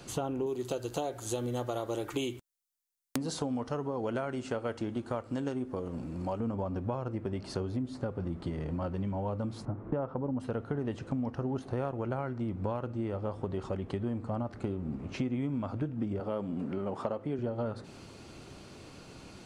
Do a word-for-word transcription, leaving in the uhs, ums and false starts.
سان لوري ته د تګ زمينه برابر کړي. پنځه سوه موټر به ولاړ شي، هغه ټي ډي کارت نه لري، په مالونه باندې بار دي، په دې کې سوزیم شته، په دې کې معدني مواد هم شته. دا خبر مو سره کړې ده چې کوم موټر اوس تیار ولاړ دي، بار دي، هغه خو د خالي کېدو امکانات کې چیرې محدود وي، هغه خرابېږي. هغه